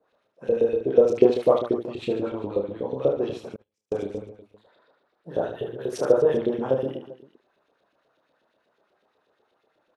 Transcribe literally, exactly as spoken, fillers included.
Ee, biraz geç fark ettiği şeyler olabiliyor. Onları da istedim. Yani mesela ne bileyim hani